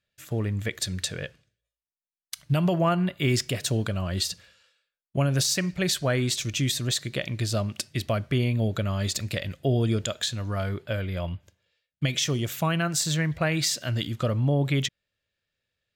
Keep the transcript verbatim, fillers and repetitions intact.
falling victim to it. Number one is get organised. One of the simplest ways to reduce the risk of getting gazumped is by being organised and getting all your ducks in a row early on. Make sure your finances are in place and that you've got a mortgage